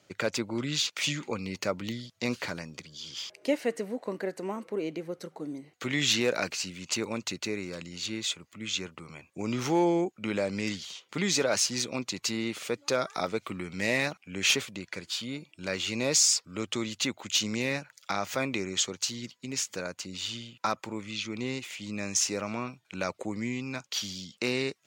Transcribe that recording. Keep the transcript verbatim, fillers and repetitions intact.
les catégories, puis on établit un calendrier. Que faites-vous concrètement pour aider votre commune? Plusieurs activités ont été réalisées sur plusieurs domaines. Au niveau de la mairie, plusieurs assises ont été faites avec le maire, le chef de quartier, la jeunesse, l'autorité coutumière, afin de ressortir une stratégie approvisionner financièrement la commune qui est